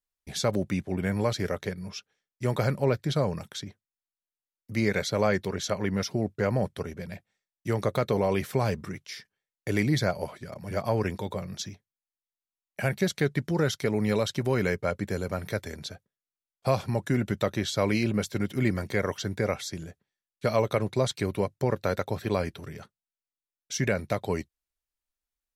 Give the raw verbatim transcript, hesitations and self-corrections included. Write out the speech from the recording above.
savupiipullinen lasirakennus, jonka hän oletti saunaksi. Vieressä laiturissa oli myös hulppea moottorivene, jonka katolla oli flybridge, eli lisäohjaamo ja aurinkokansi. Hän keskeytti pureskelun ja laski voileipää pitelevän kätensä. Hahmo kylpytakissa oli ilmestynyt ylimmän kerroksen terassille ja alkanut laskeutua portaita kohti laituria. Sydän takoitti.